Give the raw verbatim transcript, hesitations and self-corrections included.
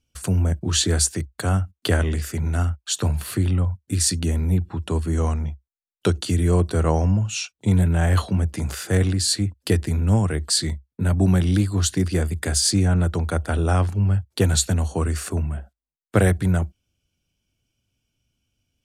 φούμε ουσιαστικά και αληθινά στον φίλο ή συγγενή που το βιώνει. Το κυριότερο όμως είναι να έχουμε την θέληση και την όρεξη να μπούμε λίγο στη διαδικασία να τον καταλάβουμε και να στενοχωρηθούμε. Πρέπει να